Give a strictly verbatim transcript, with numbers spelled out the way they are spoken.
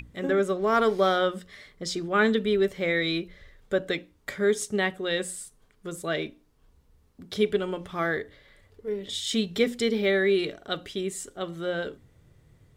And there was a lot of love, and she wanted to be with Harry, but the cursed necklace was, like, keeping them apart. Rude. She gifted Harry a piece of the